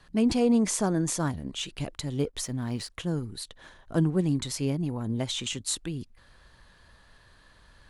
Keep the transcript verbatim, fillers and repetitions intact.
Maintaining sullen silence, she kept her lips and eyes closed, unwilling to see anyone lest she should speak.